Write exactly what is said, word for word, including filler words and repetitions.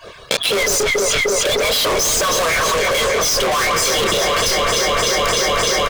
Choose conditions somewhere within the storm.